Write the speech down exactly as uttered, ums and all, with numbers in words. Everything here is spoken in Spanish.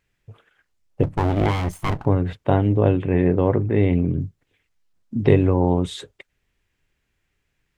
te podría estar costando alrededor de, de los